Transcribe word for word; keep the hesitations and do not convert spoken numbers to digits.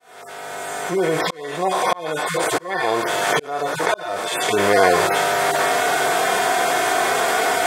Moving through is not high enough to touch the ground to add a curve in the air.